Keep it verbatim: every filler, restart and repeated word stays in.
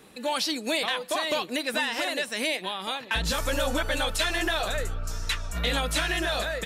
Going, she went. I fuck, fuck niggas, I had it, that's a hint. one hundred. I jump in the whip and no turning up. Hey. And I'm turning up. Hey.